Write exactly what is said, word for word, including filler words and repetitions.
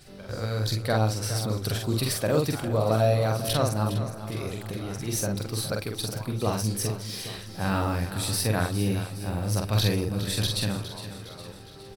říká, zase jsme trošku těch stereotypů, ale já to třeba znám, ty, který jezdí sem, tak to jsou taky občas takový blázníci, jakože si rádi zapařejí, jednoduše řečeno.